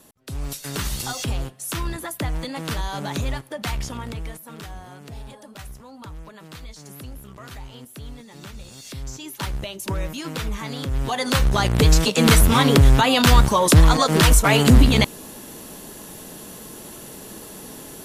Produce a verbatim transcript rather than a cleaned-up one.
Okay, soon as I stepped in the club, I hit up the back, show my niggas some love. Hit the restroom up when I'm finished to sing some bird I ain't seen in a minute. She's like, Banks, where have you been, honey? What it look like, bitch, getting this money. Buying more clothes, I look nice, right? You be in